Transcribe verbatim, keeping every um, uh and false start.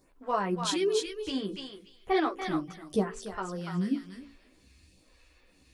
Why, Jimmy B. Pendleton, gasped Pollyanna.